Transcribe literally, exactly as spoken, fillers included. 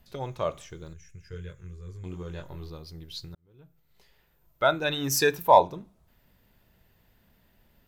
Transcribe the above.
İşte onu tartışıyor. Yani şunu şöyle yapmamız lazım, bunu böyle yapmamız lazım gibisinden böyle. Ben de hani inisiyatif aldım.